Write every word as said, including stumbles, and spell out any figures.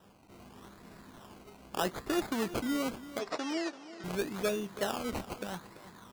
А кто случилось? Почему заикаешься?